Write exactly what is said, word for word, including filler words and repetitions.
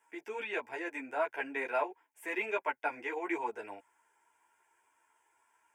ಪಿತೂರಿಯ ಭಯದಿಂದ ಖಂಡೇರಾವ್ ಸೆರಿಂಗಪಟ್ಟಂಗೆ ಓಡಿಹೋದನು.